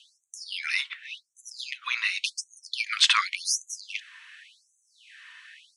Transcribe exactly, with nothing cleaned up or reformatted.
We need. Let's talk.